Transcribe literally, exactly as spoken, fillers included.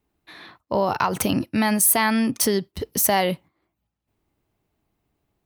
och allting. Men sen typ så här,